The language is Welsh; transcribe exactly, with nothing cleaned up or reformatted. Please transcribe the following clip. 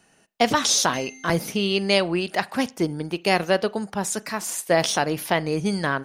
Efallai aeth hi i newid ac wedyn mynd i gerdded o gwmpas y castell ar ei phen ei hunan.